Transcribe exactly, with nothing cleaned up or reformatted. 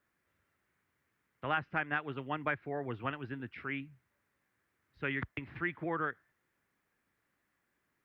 The last time that was a one by four was when it was in the tree. So you're getting three quarter